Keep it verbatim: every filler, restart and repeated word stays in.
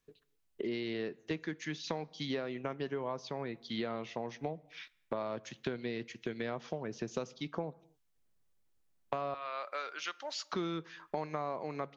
Et dès que tu sens qu'il y a une amélioration et qu'il y a un changement, bah, tu te mets, tu te mets à fond et c'est ça ce qui compte. Euh, euh, je pense que on a, on a